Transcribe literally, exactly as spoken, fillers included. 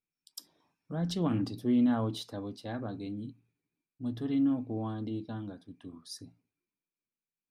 Lwaki wano tetulinaawo kitabo ky'abagenyi mwe tulina okuwandiika nga tutuuse?